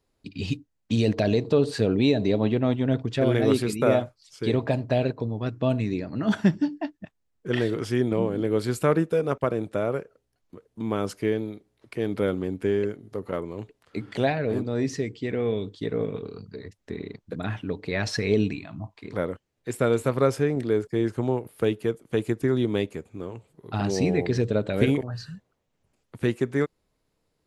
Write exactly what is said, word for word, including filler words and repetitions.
y, y el talento se olvidan, digamos, yo no, yo no he escuchado El a nadie negocio que está, diga, quiero sí. cantar como Bad Bunny, digamos, ¿no? El negocio, sí, no, el negocio está ahorita en aparentar más que en, que en realmente tocar, ¿no? Eh, Claro, En- uno dice, quiero, quiero, este, más lo que hace él, digamos, que claro. Está esta frase en inglés que es como fake it, fake it till you make it, ¿no? así, ¿de qué Como se trata? A ver fin- cómo es eso. fake it till